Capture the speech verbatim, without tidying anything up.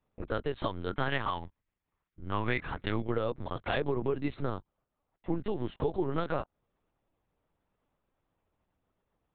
एकदां तें समजता रे हांव नवें खातें उगडप म्हाकाय बरोबर दिसना, पूण तूं हुस्को करूं नाका.